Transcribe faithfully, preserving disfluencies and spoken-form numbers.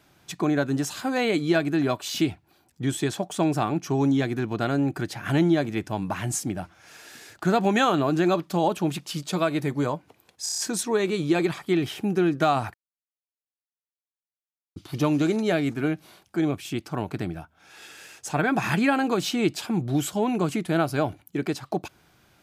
정치권이라든지 사회의 이야기들 역시 뉴스의 속성상 좋은 이야기들보다는 그렇지 않은 이야기들이 더 많습니다. 그러다 보면 언젠가부터 조금씩 지쳐가게 되고요. 스스로에게 이야기를 하길 힘들다. 부정적인 이야기들을 끊임없이 털어놓게 됩니다. 사람의 말이라는 것이 참 무서운 것이 되나서요. 이렇게 자꾸